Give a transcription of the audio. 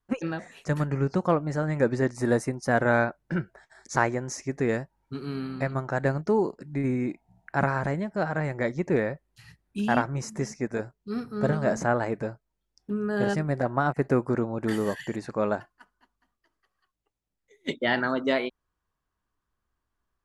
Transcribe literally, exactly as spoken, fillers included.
Kenapa? Zaman dulu tuh kalau misalnya nggak bisa dijelasin secara science gitu ya, Mm-mm. emang kadang tuh di arah-arahnya ke arah yang nggak gitu ya, arah Ih, mistis gitu. Padahal nggak mm-mm. salah itu. Harusnya Bener. minta maaf itu gurumu dulu waktu di sekolah. Ya nama aja